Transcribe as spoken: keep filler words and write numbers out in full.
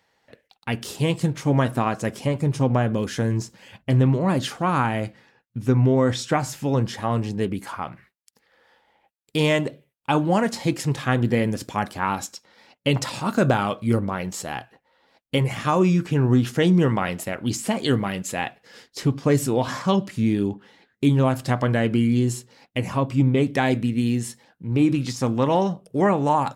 I can't control my thoughts. I can't control my emotions. And the more I try, the more stressful and challenging they become. And I want to take some time today in this podcast and talk about your mindset and how you can reframe your mindset, reset your mindset to a place that will help you in your life with type one diabetes and help you make diabetes maybe just a little or a lot